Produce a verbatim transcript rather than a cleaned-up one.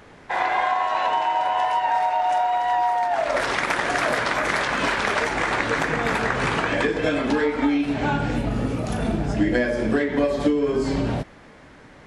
It's been a great week. We've had some great bus tours.